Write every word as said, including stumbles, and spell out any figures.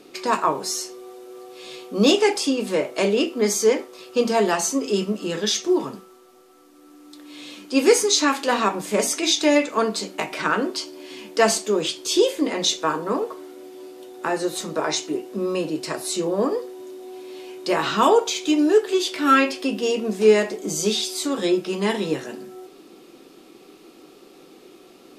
da aus. Negative Erlebnisse hinterlassen eben ihre Spuren. Die Wissenschaftler haben festgestellt und erkannt, dass durch Tiefenentspannung, also zum Beispiel Meditation, der Haut die Möglichkeit gegeben wird, sich zu regenerieren.